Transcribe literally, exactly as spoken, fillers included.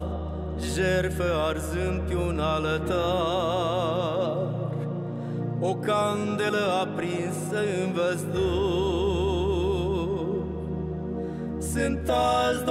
jertfă arzând pe un altar, o candelă aprinsă în văzduh. Sunt azi